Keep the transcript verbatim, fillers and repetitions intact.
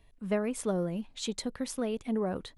Very slowly, she took her slate and wrote,